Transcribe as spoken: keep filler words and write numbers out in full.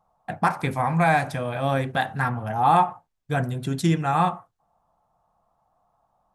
Bạn bắt cái phóng ra, trời ơi bạn nằm ở đó gần những chú chim đó,